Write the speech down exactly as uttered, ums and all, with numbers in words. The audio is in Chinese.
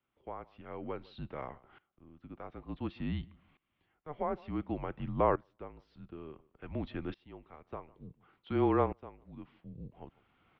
花旗还有万事达呃这个达成合作协议。那花旗会购买 Delarts 当时的诶目前的信用卡账户，最后让账户的服务哈